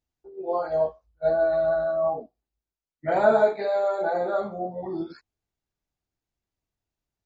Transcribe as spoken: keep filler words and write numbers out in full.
ويختار ما كان لهم